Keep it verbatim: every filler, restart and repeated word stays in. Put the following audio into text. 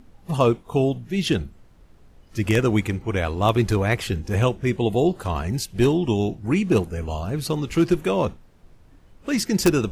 of hope called vision. Together we can put our love into action to help people of all kinds build or rebuild their lives on the truth of God. Please consider the